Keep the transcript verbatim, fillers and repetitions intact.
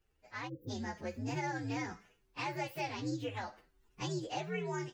I came up with, no, no. As I said, I need your help. I need everyone